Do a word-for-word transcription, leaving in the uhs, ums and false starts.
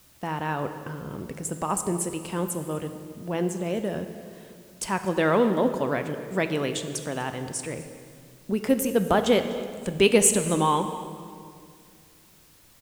that out um, because the Boston City Council voted Wednesday to tackle their own local reg regulations for that industry. We could see the budget, the biggest of them all,